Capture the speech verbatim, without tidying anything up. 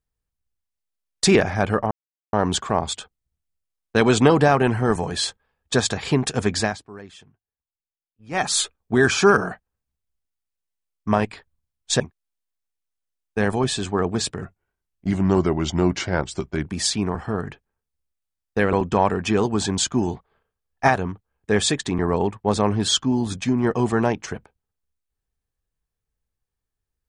Tia had her arms crossed. There was no doubt in her voice, just a hint of exasperation. Yes, we're sure. Mike, sing. Their voices were a whisper, even though there was no chance that they'd be seen or heard. Their old daughter Jill was in school. Adam, their sixteen-year-old, was on his school's junior overnight trip.